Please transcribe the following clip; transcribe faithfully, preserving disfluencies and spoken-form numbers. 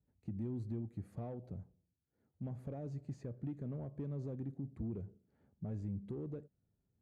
que Deus deu o que falta, uma frase que se aplica não apenas à agricultura, mas em toda